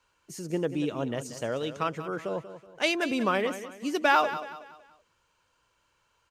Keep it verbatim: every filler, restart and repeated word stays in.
This is going to be unnecessarily controversial. I am a B minus. He's about